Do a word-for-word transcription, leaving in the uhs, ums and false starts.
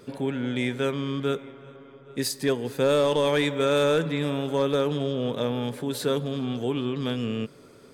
كل ذنب استغفار عباد ظلموا أنفسهم ظلما